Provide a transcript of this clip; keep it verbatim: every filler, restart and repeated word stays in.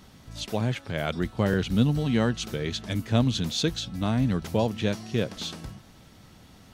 Splash Pad requires minimal yard space and comes in six, nine, or twelve jet kits.